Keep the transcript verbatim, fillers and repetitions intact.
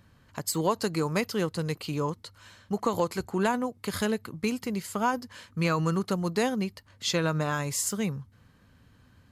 הצורות הגיאומטריות הנקיות מוכרות לכולנו כחלק בלתי נפרד מהאומנות המודרנית של המאה ה-עשרים.